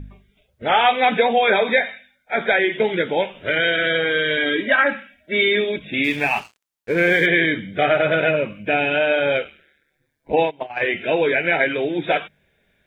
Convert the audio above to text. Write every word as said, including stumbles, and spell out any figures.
啱啱想開口啫，阿濟公就講：誒，一兆錢啊！誒，唔得唔得，嗰個賣狗嘅人咧係老實。